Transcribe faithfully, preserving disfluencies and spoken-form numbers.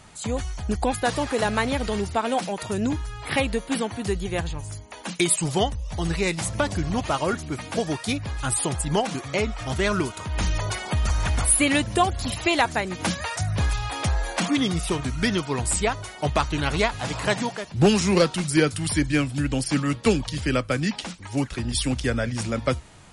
nous constatons que la manière dont nous parlons entre nous crée de plus en plus de divergences. Et souvent, on ne réalise pas que nos paroles peuvent provoquer un sentiment de haine envers l'autre. C'est le temps qui fait la panique. Une émission de Bénévolencia en partenariat avec Radio Okapi. Bonjour à toutes et à tous et bienvenue dans C'est le ton qui fait la panique, votre émission qui analyse l'impact